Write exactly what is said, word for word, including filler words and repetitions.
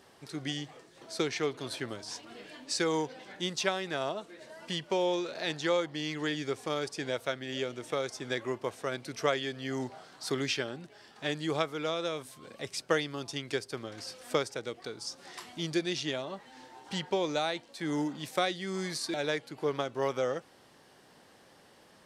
to be social consumers. So in China, people enjoy being really the first in their family or the first in their group of friends to try a new solution. And you have a lot of experimenting customers, first adopters. In Indonesia, people like to, if I use, I like to call my brother,